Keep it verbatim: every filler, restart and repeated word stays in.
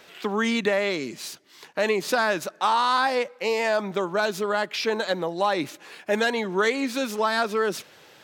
three days. And he says, I am the resurrection and the life. And then he raises Lazarus